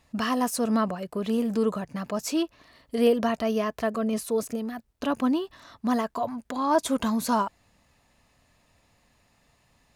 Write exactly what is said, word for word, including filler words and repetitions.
बालासोरमा भएको रेल दुर्घटनापछि रेलबाट यात्रा गर्ने सोचले मात्र पनि मलाई कम्प छुटाउँछ।